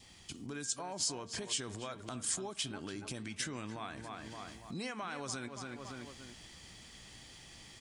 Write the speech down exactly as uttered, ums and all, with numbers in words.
but it's also a picture of what, unfortunately, can be true in life. Nehemiah was an